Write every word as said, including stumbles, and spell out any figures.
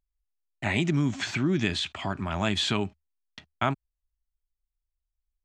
I need to move through this part in my life. So I'm